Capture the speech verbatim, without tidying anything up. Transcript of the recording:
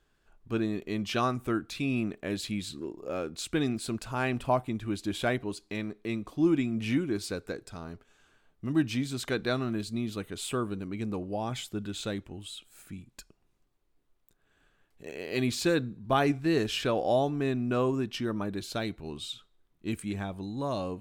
But in, in John thirteen, as he's uh, spending some time talking to his disciples, and including Judas at that time, remember Jesus got down on his knees like a servant and began to wash the disciples' feet. And he said, "By this shall all men know that ye are my disciples, if ye have love